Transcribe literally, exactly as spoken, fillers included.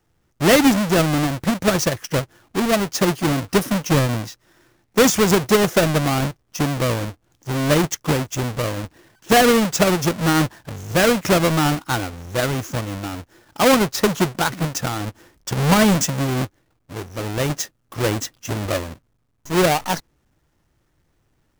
Ladies and gentlemen, on P Price Extra, we want to take you on different journeys. This was a dear friend of mine, Jim Bowen, the late, great Jim Bowen. Very intelligent man, a very clever man, and a very funny man. I want to take you back in time to my interview with the late, great Jim Bowen. We are